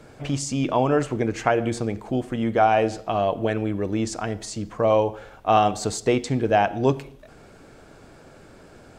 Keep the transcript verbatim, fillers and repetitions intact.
P C owners, we're going to try to do something cool for you guys uh, when we release I M P C Pro, um, so stay tuned to that. Look